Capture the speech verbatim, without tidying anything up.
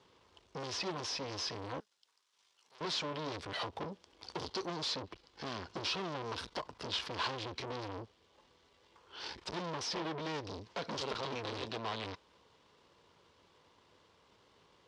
يصير السياسيين مسؤولية في الحكم، اخطئ وأصيب. إن شاء الله ما اخطأتش في حاجة كبيرة تم مصير بلادي أكثر قليلا يهجم عليها.